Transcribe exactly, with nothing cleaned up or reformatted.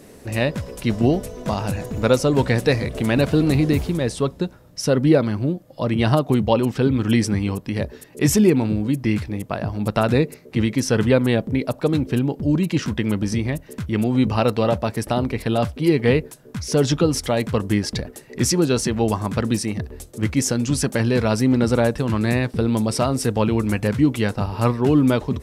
है कि वो बाहर है। दरअसल वो कहते हैं कि मैंने फिल्म नहीं देखी, मैं इस वक्त सर्बिया में हूं और यहाँ कोई बॉलीवुड फिल्म रिलीज नहीं होती है, इसलिए मैं मूवी देख नहीं पाया हूं। बता दें कि विकी सर्बिया में अपनी अपकमिंग फिल्म उरी की शूटिंग में बिजी हैं। ये मूवी भारत द्वारा पाकिस्तान के खिलाफ किए गए सर्जिकल स्ट्राइक पर बेस्ड है, इसी वजह से वो वहां पर बिजी हैं। विकी संजू से पहले राजी में नजर आए थे। उन्होंने फिल्म मसान से बॉलीवुड में डेब्यू किया था। हर रोल में खुद